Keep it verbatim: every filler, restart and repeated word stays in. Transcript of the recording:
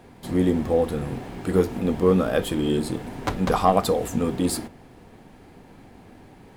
It's really important because the burner actually is in the heart of you know this